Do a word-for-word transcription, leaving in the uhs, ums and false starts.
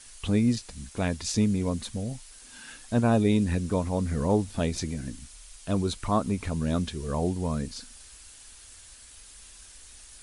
pleased and glad to see me once more, and Aileen had got on her old face again, and was partly come round to her old ways.